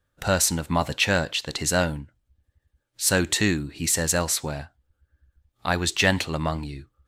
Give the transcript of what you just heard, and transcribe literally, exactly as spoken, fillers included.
a person of Mother Church that his own. So too, he says elsewhere, I was gentle among you,